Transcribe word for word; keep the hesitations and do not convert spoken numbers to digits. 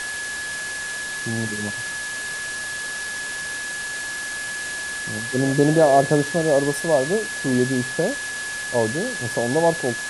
Hmm. Benim benim bir arkadaşımın bir arabası vardı. Q yedi işte. Audi. Mesela onda var koltuk.